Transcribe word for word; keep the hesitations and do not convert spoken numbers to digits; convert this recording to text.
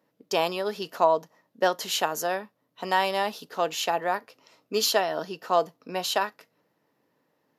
Daniel he called Belteshazzar, Hananiah he called Shadrach, Mishael he called Meshach,